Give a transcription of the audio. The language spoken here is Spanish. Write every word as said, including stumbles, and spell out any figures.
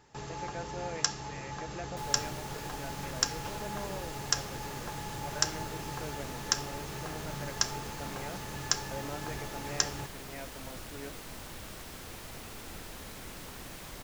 En ese caso, este, ¿qué plato podríamos utilizar? Mira, yo como la cocina. Realmente sí soy bueno, como es como una característica mía. Además de que también tenía como estudios